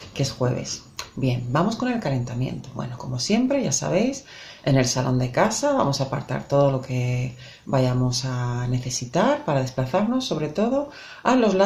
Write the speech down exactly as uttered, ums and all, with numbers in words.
que es jueves. Bien, vamos con el calentamiento. Bueno, como siempre, ya sabéis, en el salón de casa vamos a apartar todo lo que vayamos a necesitar para desplazarnos, sobre todo a los lados